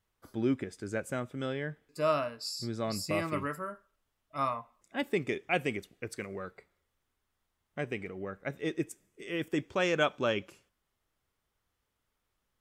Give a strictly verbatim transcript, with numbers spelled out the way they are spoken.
Lucas. Does that sound familiar? It does. He was on Sea Buffy. on the River? Oh. I think it. I think it's it's gonna work. I think it'll work. It, it's if they play it up like